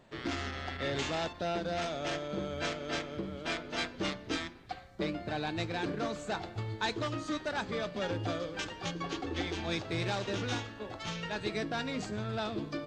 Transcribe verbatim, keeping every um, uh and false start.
El Batará. Entra la negra rosa, ay con su traje apretado y muy tirado de blanco, la sigue tan aislado.